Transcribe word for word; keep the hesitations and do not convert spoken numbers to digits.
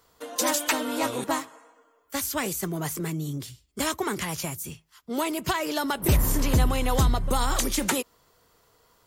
That's why some of us maningi. Ndawa kumankala chati. Mweni paila my bits ndina mwena wa maba with your big